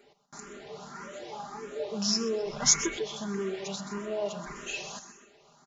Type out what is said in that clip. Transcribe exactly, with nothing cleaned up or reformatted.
джой а что ты со мной не разговариваешь